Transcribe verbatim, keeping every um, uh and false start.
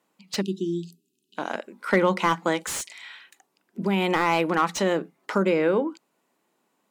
typically uh, cradle Catholics. When I went off to Purdue,